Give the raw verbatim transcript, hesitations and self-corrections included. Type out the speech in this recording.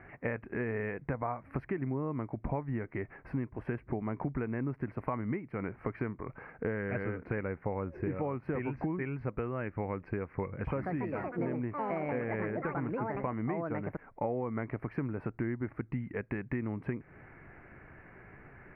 at øh, der var forskellige måder, man kunne påvirke sådan en proces på. Man kunne blandt andet stille sig frem i medierne, for eksempel. Øh, altså du taler i forhold til, i forhold til at, at stille, stille sig bedre i forhold til at få... Præcis, nemlig. Øh, der kan man stille sig frem i medierne, og man kan for eksempel lade sig døbe, fordi at det, det er nogle ting...